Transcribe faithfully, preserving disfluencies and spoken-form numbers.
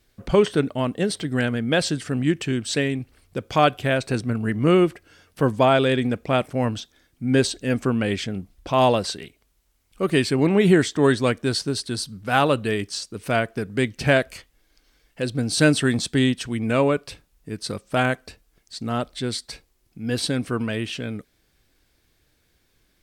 posted on Instagram a message from YouTube saying the podcast has been removed for violating the platform's misinformation policy. Okay, so when we hear stories like this, this just validates the fact that big tech has been censoring speech. We know it. It's a fact. It's not just misinformation.